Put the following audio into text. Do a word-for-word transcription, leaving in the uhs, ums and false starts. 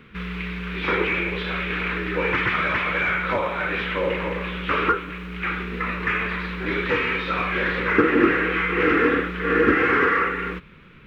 You take this off.